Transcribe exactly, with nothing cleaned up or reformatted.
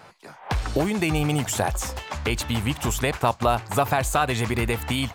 Oyun deneyimini yükselt. H P Victus Laptop'la zafer sadece bir hedef değil,